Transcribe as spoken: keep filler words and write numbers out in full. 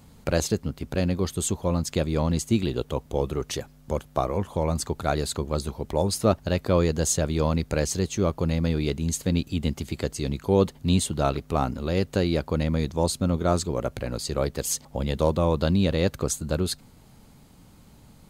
Presretnuti pre nego što su holandski avioni stigli do tog područja. Portparol holandskog kraljevskog vazduhoplovstva rekao je da se avioni presreću ako nemaju jedinstveni identifikacioni kod, nisu dali plan leta i ako nemaju dvosmernog razgovora, prenosi Reuters. On je dodao da nije retkost da ruski